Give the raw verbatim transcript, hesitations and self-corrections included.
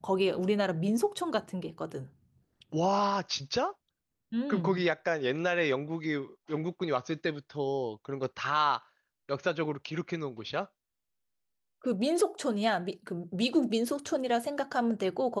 거기에 우리나라 민속촌 같은 게 있거든. 와, 진짜? 그럼 거기 음. 약간 옛날에 영국이, 영국군이 왔을 때부터 그런 거 다 역사적으로 기록해 놓은 곳이야? 그 민속촌이야. 미, 그 미국 민속촌이라 생각하면 되고